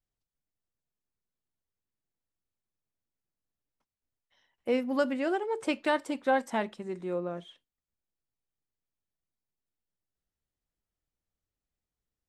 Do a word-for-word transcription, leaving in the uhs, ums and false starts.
Ev bulabiliyorlar ama tekrar tekrar terk ediliyorlar.